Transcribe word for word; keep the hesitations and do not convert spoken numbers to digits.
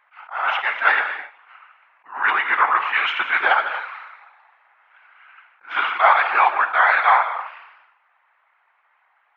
I just can't tell you. We're really going to refuse to do that. This is not a hill we're dying on.